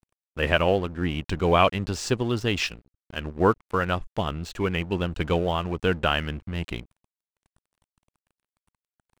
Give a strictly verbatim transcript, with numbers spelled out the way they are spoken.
They had all agreed to go out into civilization and work for enough funds to enable them to go on with their diamond making.